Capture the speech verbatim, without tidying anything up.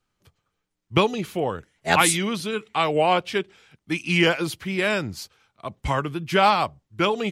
Bill me for it. Abs- I use it. I watch it. The E S P N's a part of the job. Bill me